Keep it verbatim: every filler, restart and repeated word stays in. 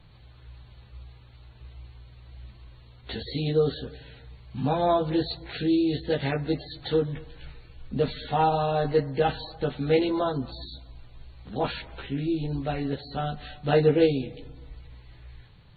To see those marvelous trees that have withstood the fire, the dust of many months, washed clean by the sun, by the rain.